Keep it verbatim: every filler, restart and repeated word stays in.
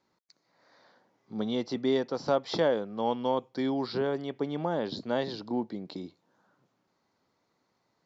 мне тебе это сообщаю но но ты уже не понимаешь знаешь глупенький